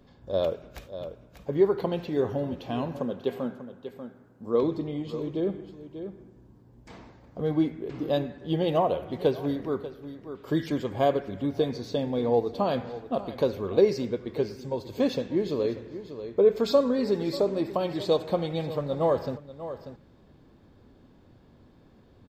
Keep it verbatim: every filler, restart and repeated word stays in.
Uh, uh, have you ever come into your hometown from a different from a different road than you usually do? Usually do? I mean, we and you may not have, because we we're, we're creatures of habit. We do things the same way all the time, not because we're lazy, but because it's the most efficient usually. But if for some reason you suddenly find yourself coming in from the north and from the north and